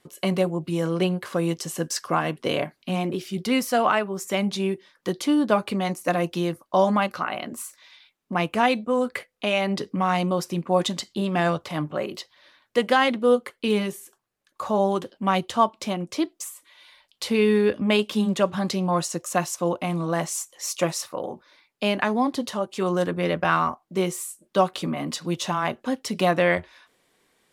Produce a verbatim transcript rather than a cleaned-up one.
and there will be a link for you to subscribe there. And if you do so, I will send you the two documents that I give all my clients, my guidebook and my most important email template. The guidebook is called My Top ten Tips to Making Job Hunting More Successful and Less Stressful. And I want to talk to you a little bit about this document, which I put together